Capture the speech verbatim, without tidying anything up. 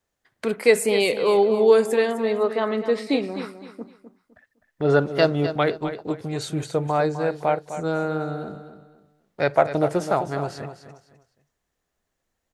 Porque assim, o, o outro é um nível realmente acima. Mas a, a mim, o que, mais, o, o que me assusta mais é a parte da, é a parte da natação, mesmo assim.